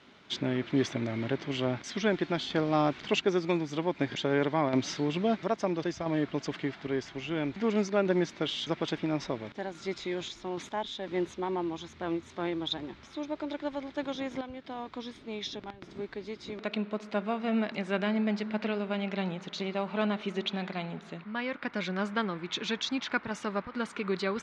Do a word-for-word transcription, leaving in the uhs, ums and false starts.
No i jestem na emeryturze. Służyłem piętnaście lat. Troszkę ze względów zdrowotnych przerwałem służbę. Wracam do tej samej placówki, w której służyłem. Dużym względem jest też zaplecze finansowe. Teraz dzieci już są starsze, więc mama może spełnić swoje marzenia. Służba kontraktowa dlatego, że jest dla mnie to korzystniejsze, mając dwójkę dzieci. Takim podstawowym zadaniem będzie patrolowanie granicy, czyli ta ochrona fizyczna granicy. Major Katarzyna Zdanowicz, rzeczniczka prasowa Podlaskiego Działu